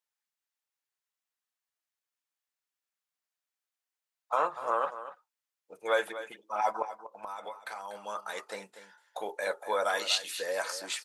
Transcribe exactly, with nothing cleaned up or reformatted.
Aham. Você vai ver que tem uma água, uma água calma, aí tem, tem co- é, corais diversos,